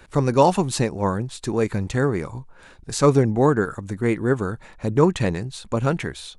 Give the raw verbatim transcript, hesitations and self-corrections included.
From the Gulf of Saint Lawrence to Lake Ontario, the southern border of the great river had no tenants but hunters.